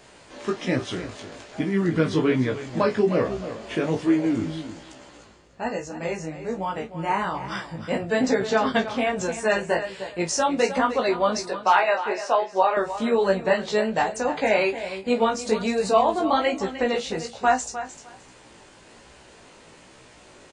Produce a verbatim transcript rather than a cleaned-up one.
For cancer. In Erie, Pennsylvania, Mike O'Mara, Channel three News. That is amazing. We want it now. Inventor John Kansas says that if some big company wants to buy up his saltwater fuel invention, that's okay. He wants to use all the money to finish his quest